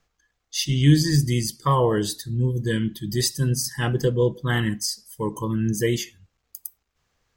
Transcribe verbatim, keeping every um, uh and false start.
She uses these powers to move them to distant habitable planets for colonization.